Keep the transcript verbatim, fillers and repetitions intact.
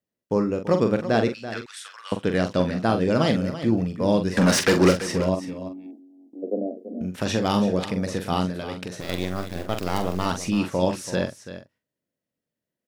Col- proprio per dare vita a questo prodotto in realtà aumentato, che oramai non è più un'ipotesi, una speculazione. Facevamo qualche mese fa nella vecchia serie, no? Se ne parlava, ma sì, forse